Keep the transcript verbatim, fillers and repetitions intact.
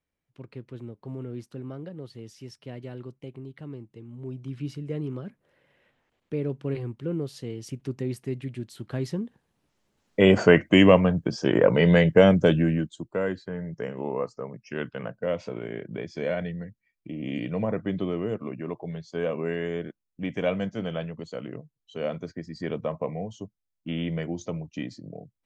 porque pues no, como no he visto el manga, no sé si es que haya algo técnicamente muy difícil de animar, pero por ejemplo, no sé si tú te viste Jujutsu Kaisen. Efectivamente, sí. A mí me encanta Jujutsu Kaisen. Tengo hasta un shirt en la casa de, de ese anime y no me arrepiento de verlo. Yo lo comencé a ver literalmente en el año que salió, o sea, antes que se hiciera tan famoso y me gusta muchísimo.